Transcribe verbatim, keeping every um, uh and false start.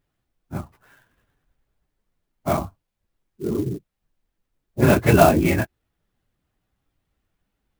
À. À. Thế là cái lời nghe đó